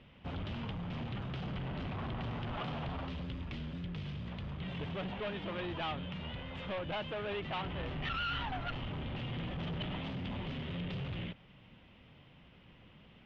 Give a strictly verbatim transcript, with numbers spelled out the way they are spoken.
The first one is already down, so that's already counted.